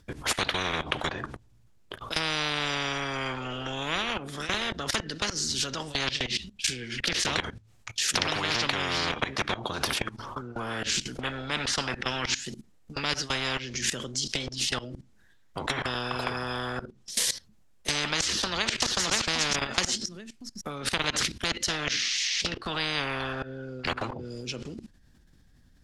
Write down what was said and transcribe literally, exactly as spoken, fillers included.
C'est pas toi, ton côté? Euh, moi, en vrai, bah en fait, de base, j'adore voyager. Je, je kiffe ça. Okay. Je fais plein de voyages avec tes parents quand t'étais petit. Ouais, je, même, même sans mes parents, je fais masse de voyages, j'ai dû faire dix pays différents. Ok. Euh, et ma destination de rêve, je pense qu'on rêve euh, Asie. Euh, faire la triplette euh, Chine, Corée, euh, euh, Japon.